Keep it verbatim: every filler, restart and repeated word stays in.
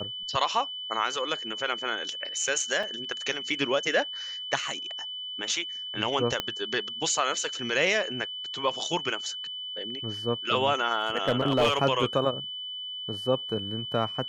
صراحه انا عايز اقول لك انه فعلا فعلا الاحساس ده اللي انت بتتكلم فيه دلوقتي ده، ده حقيقه. ماشي. ان هو انت بالظبط. بت- بتبص على نفسك في المرايه انك بتبقى فخور بنفسك، فاهمني؟ بالظبط لو ال- انا ده انا انا كمان لو ابويا ربى حد راجل. طلع. بالظبط اللي انت